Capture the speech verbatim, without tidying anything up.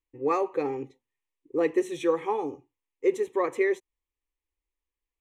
welcomed like this is your home. It just brought tears